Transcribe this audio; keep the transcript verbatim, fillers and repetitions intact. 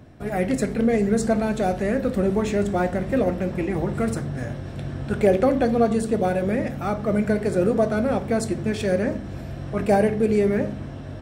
IT sector में invest करना चाहते हैं तो थोड़े बहुत शेयर्स बाय करके लॉन्ग टर्म के लिए होल्ड कर सकते हैं। तो केल्ट्रॉन टेक्नोलॉजीज़ के बारे में आप कमेंट करके ज़रूर बताना आपके पास कितने शेयर हैं और क्या रेट पे लिए हुए हैं।